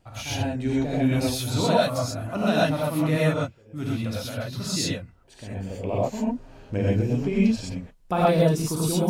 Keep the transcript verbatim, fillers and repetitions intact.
Scheint Jugend so etwas eine Online-Plattform gäbe, würde ihn das vielleicht interessieren. Bei der Diskussion